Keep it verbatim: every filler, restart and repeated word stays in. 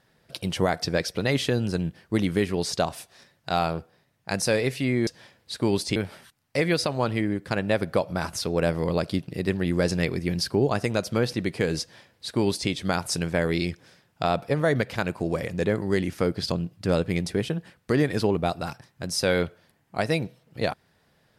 interactive explanations and really visual stuff. Uh, and so if you schools teach, if you're someone who kind of never got maths or whatever, or like you, it didn't really resonate with you in school, I think that's mostly because schools teach maths in a very uh, in a very mechanical way, and they don't really focus on developing intuition. Brilliant is all about that. And so I think, yeah,